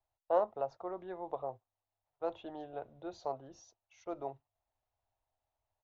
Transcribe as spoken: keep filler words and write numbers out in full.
un place Colombier Vaubrun, vingt-huit mille deux cent dix Chaudon